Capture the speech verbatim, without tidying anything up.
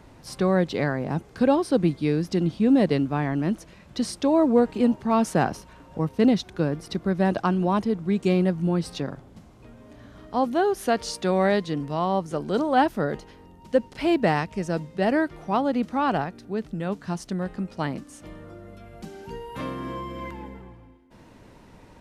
Storage area could also be used in humid environments to store work in process or finished goods to prevent unwanted regain of moisture. Although such storage involves a little effort, the payback is a better quality product with no customer complaints.